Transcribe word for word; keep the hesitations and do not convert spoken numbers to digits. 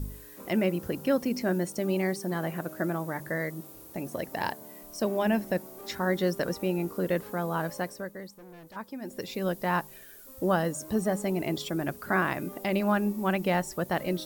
and maybe plead guilty to a misdemeanor, so now they have a criminal record, things like that. So one of the charges that was being included for a lot of sex workers in the documents that she looked at was possessing an instrument of crime. Anyone want to guess what that instrument